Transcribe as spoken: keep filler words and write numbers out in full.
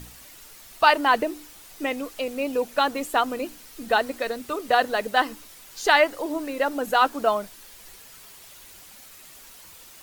ਪਰ ਮੈਡਮ, ਮੈਨੂੰ ਇੰਨੇ ਲੋਕਾਂ ਦੇ ਸਾਹਮਣੇ ਗੱਲ ਕਰਨ ਤੋਂ ਡਰ ਲੱਗਦਾ ਹੈ। ਸ਼ਾਇਦ ਉਹ ਮੇਰਾ ਮਜ਼ਾਕ ਉਡਾਉਣ।